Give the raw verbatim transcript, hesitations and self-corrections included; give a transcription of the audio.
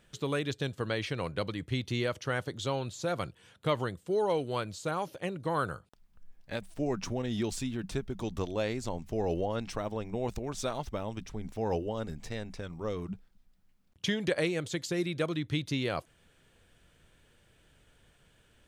The latest information on W P T F Traffic Zone seven, covering four oh one South and Garner. At four twenty, you'll see your typical delays on four oh one traveling north or southbound between four oh one and ten ten Road. Tuned to A M six eighty W P T F.